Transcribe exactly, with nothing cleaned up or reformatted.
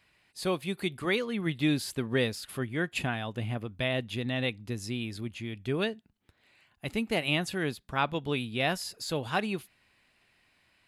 So if you could greatly reduce the risk for your child to have a bad genetic disease, would you do it? I think that answer is probably yes. So how do you